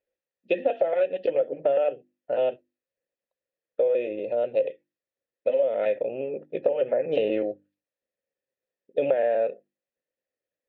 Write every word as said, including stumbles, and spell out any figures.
Chính xác thôi, nói chung là cũng hên, hên. Tôi thì hên thiệt. Đúng rồi, cũng yếu tố may mắn nhiều. Nhưng mà